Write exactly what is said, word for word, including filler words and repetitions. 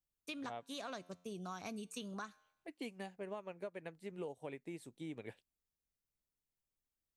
จิ้มลักกี้อร่อยกว่าตีน้อยอันนี้จริงปะไม่จริงนะเป็นว่ามันก็เป็นน้ำจิ้มโลควอลิตี้สุกี้เหมือนกัน